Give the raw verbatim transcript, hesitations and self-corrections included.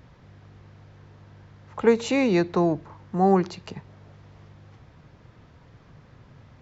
включи ютуб мультики